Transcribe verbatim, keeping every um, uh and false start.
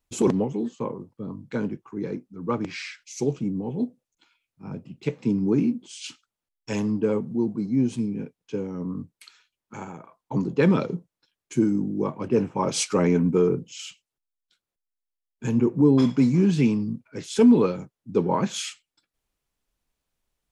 sort of models of um, going to create the rubbish sorting model, uh, detecting weeds, and uh, we'll be using it um, uh, on the demo to uh, identify Australian birds. And we'll be using a similar device